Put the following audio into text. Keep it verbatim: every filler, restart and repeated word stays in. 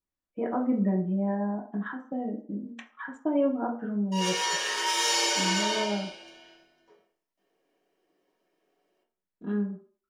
هي آه جدًا، هي أنا حاسة م حاسة عيوبها أكتر من مميزاتها، اللي هو إمم.